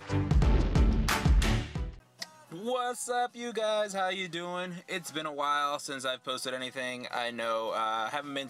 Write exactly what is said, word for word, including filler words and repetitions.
What's up, you guys? How you doing? It's been a while since I've posted anything. I know I uh, haven't been